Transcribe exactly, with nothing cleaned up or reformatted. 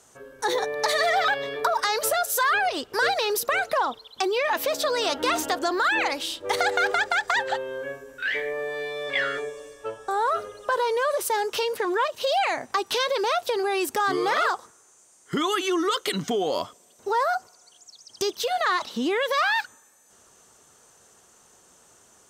Oh, I'm so sorry. My name's Sparkle, and you're officially a guest of the marsh. Oh, but I know the sound came from right here. I can't imagine where he's gone huh? now. Who are you looking for? Well, did you not hear that?